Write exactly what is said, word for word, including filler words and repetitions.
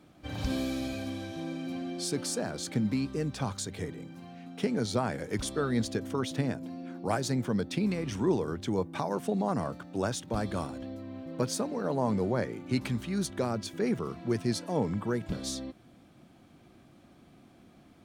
Success can be intoxicating. King Uzziah experienced it firsthand, rising from a teenage ruler to a powerful monarch blessed by God. But somewhere along the way, he confused God's favor with his own greatness.